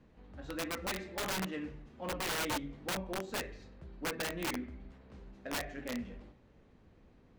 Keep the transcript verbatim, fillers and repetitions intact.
And so they replaced one engine on a B A E one forty-six with their new electric engine.